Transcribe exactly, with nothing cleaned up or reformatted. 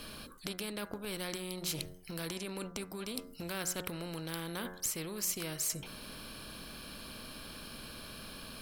ligenda kubeera lingi nga liri mu diguli nga asatu mu munaana Celsius.